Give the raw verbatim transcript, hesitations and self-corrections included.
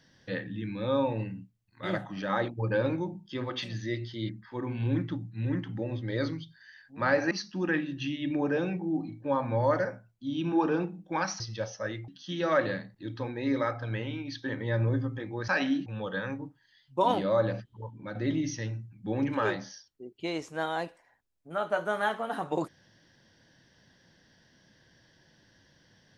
é, limão, Hum, maracujá e morango, que eu vou te hum, dizer que foram muito, muito bons mesmos, mas a hum. mistura de morango e com amora e morango com açaí de açaí, que olha, eu tomei lá também, experimentei, a noiva pegou açaí com morango e Bom, olha, ficou uma delícia, hein? Bom que, demais. que isso? Não, ai- não, tá dando água na boca.